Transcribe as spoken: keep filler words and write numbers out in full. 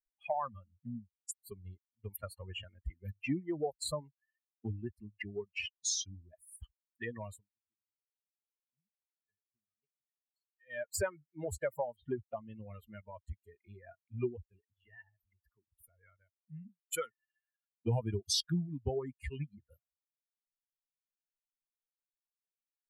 Harmon, mm. som ni, de flesta av er känner till. Junior Watson och Little George Suref. Det är några som... Eh, sen måste jag få avsluta med några som jag bara tycker är, låter jävligt coolt för att göra det. Mm. Kör. Då har vi då Schoolboy Cleve.